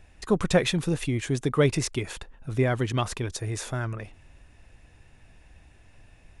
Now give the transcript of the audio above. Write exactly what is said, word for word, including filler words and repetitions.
Physical protection for the future is the greatest gift of the average muscular to his family.